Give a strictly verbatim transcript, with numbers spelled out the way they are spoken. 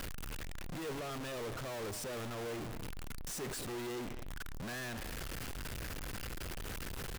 Give Lionel a call at seven oh eight, six three eight, nine